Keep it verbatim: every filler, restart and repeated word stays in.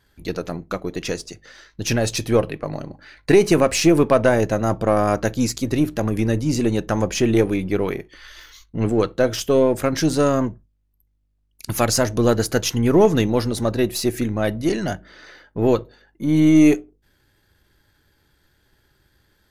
Где-то там какой-то части. Начиная с четвертой, по-моему. Третья вообще выпадает. Она про токийский дрифт. Там и Вина Дизеля нет. Там вообще левые герои. Вот. Так что франшиза «Форсаж» была достаточно неровной. Можно смотреть все фильмы отдельно. Вот. И